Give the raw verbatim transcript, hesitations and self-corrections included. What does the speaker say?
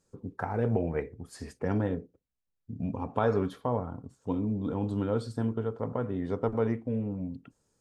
O cara é bom, velho. O sistema é. Rapaz, eu vou te falar. Foi um, é um dos melhores sistemas que eu já trabalhei. Eu já trabalhei com